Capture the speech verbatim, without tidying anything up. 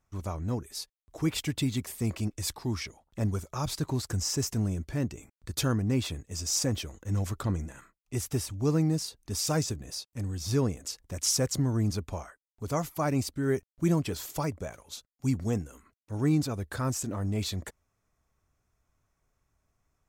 without notice. Quick strategic thinking is crucial, and with obstacles consistently impending, determination is essential in overcoming them. It's this willingness, decisiveness, and resilience that sets Marines apart. With our fighting spirit, we don't just fight battles, we win them. Marines are the constant our nation